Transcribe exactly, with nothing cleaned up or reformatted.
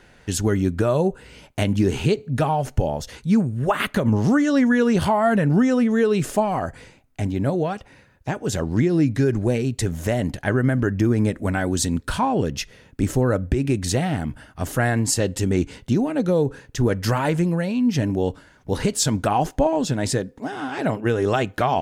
is where you go and you hit golf balls. You whack them really, really hard and really, really far. And you know what? That was a really good way to vent. I remember doing it when I was in college before a big exam. A friend said to me, do you want to go to a driving range and we'll we'll hit some golf balls? And I said, well, I don't really like golf.